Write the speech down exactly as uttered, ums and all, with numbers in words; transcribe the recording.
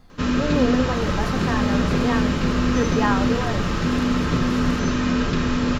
พรุ่งนี้มันวันหยุดราชการแล้วหรือยังหยุดยาวด้วย